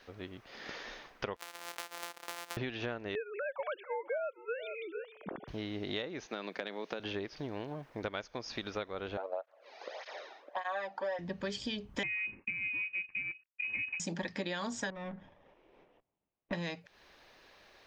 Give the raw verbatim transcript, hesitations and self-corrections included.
e trocar Rio de Janeiro. E, e é isso, né? Não querem voltar de jeito nenhum, ainda mais com os filhos agora já lá. Ah, depois que tem... assim, pra criança, né? É...